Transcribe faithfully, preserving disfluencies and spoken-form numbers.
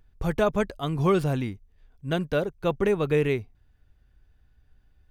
फटाफट अंघोळ झाली, नंतर कपडे वगैरे